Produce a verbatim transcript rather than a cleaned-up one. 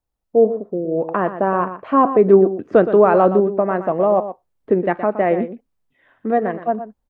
โอ้โหอาจจะถ้าไปดูส่วนตัวเราดูประมาณสองรอบถึงจะเข้าใจมันเป็นหนังค่อน